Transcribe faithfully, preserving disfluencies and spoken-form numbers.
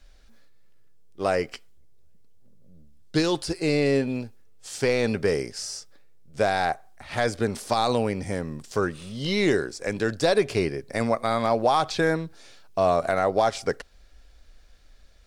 like built-in fan base that has been following him for years, and they're dedicated. And when I watch him, uh, and I watch the